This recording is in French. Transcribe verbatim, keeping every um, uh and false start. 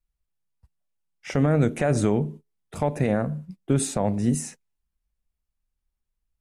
Chemin de Cazaux, trente et un, deux cent dix